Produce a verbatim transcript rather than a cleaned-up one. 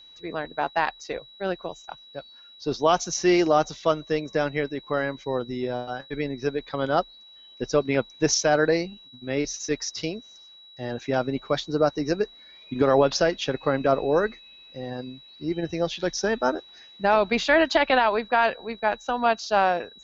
to be learned about that too. Really cool stuff. Yep. So there's lots to see, lots of fun things down here at the aquarium for the uh, amphibian exhibit coming up. It's opening up this Saturday, May sixteenth. And if you have any questions about the exhibit, you can go to our website, shedd aquarium dot org. And Eve, anything else you'd like to say about it? No, be sure to check it out. We've got we've got so much. Uh,